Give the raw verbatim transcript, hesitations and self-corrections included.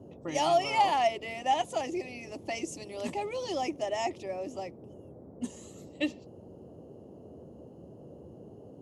Frankie oh Lowe. Yeah, I do. That's why I was giving you the face when you're like, I really like that actor. I was like.